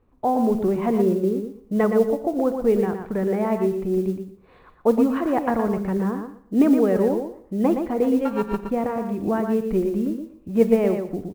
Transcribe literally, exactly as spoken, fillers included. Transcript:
o mũtwe hanini na guoko kumwe kwĩna burana ya gĩtĩri. Ũthiũ harĩa aronekana nĩ mwerũ na aikarĩire gĩtĩ kĩa rangi wa gĩtĩri gĩtheũku.